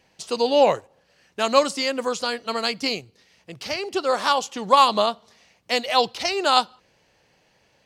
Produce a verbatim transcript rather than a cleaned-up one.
to the Lord. Now notice the end of verse nine, number nineteen. And came to their house to Ramah, and Elkanah